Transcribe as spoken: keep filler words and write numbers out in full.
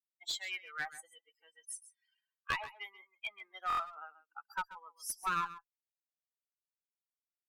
and show you the rest of it because it's, I've been in the middle of a couple of swap